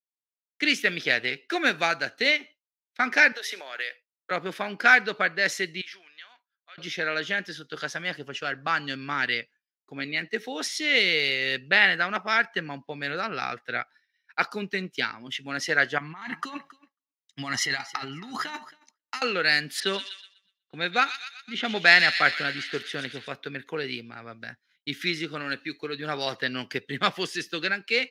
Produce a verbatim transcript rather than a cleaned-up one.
Cristian mi chiede: "Come va da te?" Fa un caldo si muore, proprio fa un caldo par d'esse di giugno. Oggi c'era la gente sotto casa mia che faceva il bagno in mare come niente fosse, bene da una parte, ma un po' meno dall'altra. Accontentiamoci. Buonasera a Gianmarco, buonasera a Luca, a Lorenzo. Come va? Diciamo bene, a parte una distorsione che ho fatto mercoledì, ma vabbè. Il fisico non è più quello di una volta e non che prima fosse sto granché.